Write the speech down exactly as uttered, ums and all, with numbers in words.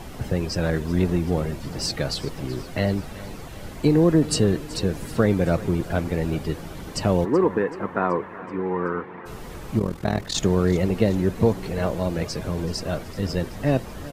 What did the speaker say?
things that I really wanted to discuss with you. And in order to, to frame it up, we, I'm going to need to tell a little bit about your your backstory. And again, your book, An Outlaw Makes It Home, is, uh, is an ep